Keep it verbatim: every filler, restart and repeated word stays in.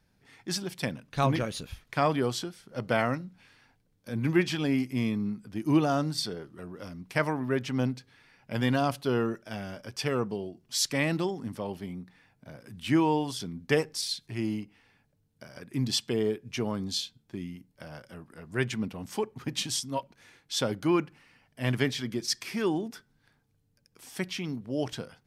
is a lieutenant. Karl Joseph. Karl Joseph, a baron, and originally in the Uhlans, a, a um, cavalry regiment, and then after uh, a terrible scandal involving uh, duels and debts, he, uh, in despair, joins the uh, a, a regiment on foot, which is not so good, and eventually gets killed fetching water